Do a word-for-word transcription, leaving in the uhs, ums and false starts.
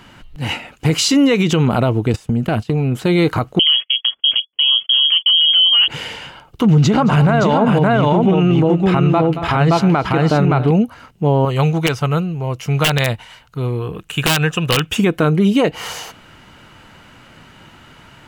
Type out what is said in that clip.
네, 백신 얘기 좀 알아보겠습니다. 지금 세계 각국 또 문제가 많아요. 문제가 많아요. 뭐 미국은, 미국은 뭐 반박, 뭐 반씩 맞겠다는 등, 뭐 영국에서는 뭐 중간에 그 기간을 좀 넓히겠다는데 이게